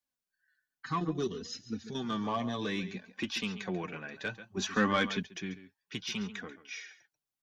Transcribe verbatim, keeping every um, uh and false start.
Carl Willis, the former minor league pitching coordinator, was promoted to pitching coach.